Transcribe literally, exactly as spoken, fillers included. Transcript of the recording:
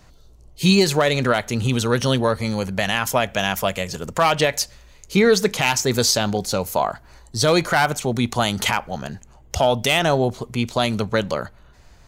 He is writing and directing. He was originally working with Ben Affleck. Ben Affleck exited the project. Here's the cast they've assembled so far. Zoe Kravitz will be playing Catwoman. Paul Dano will be playing the Riddler.